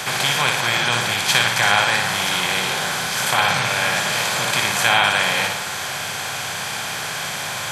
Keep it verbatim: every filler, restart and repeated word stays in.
L'obiettivo è quello di cercare di far utilizzare